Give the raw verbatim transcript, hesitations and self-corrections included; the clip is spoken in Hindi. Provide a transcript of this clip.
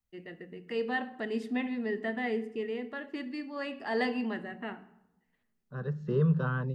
ये करते थे, कई बार पनिशमेंट भी मिलता था इसके लिए, पर फिर भी वो एक अलग ही मजा था। अरे सेम कहानी